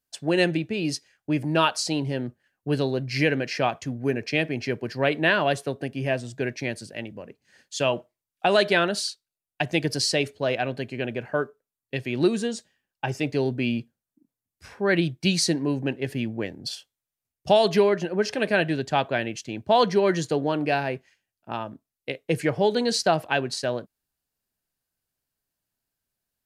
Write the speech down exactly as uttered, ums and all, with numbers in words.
win M V Ps, we've not seen him with a legitimate shot to win a championship, which right now I still think he has as good a chance as anybody. So I like Giannis. I think it's a safe play. I don't think you're going to get hurt if he loses. I think there will be pretty decent movement if he wins. Paul George, we're just going to kind of do the top guy on each team. Paul George is the one guy. Um, if you're holding his stuff, I would sell it.